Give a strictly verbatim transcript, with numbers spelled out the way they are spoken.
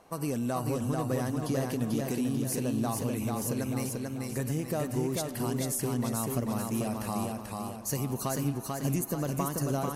रज़ियल्लाहु अन्हु ने बयान किया कि नबी करीम सल्लल्लाहु अलैहि वसल्लम ने गधे का गोश्त खाने से मना फरमा दिया था। सही बुखारी हदीस नंबर पाँच हजार